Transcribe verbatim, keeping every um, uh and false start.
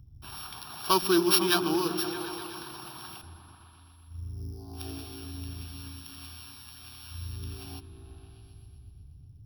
Hopefully we'll see you out in the woods.